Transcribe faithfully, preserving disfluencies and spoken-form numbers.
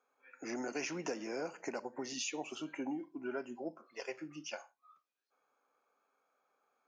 Je me réjouis d'ailleurs que la proposition soit soutenue au-delà du groupe Les Républicains.